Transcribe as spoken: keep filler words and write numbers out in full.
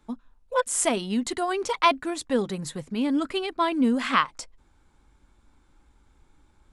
What say you to going to Edgar's Buildings with me and looking at my new hat?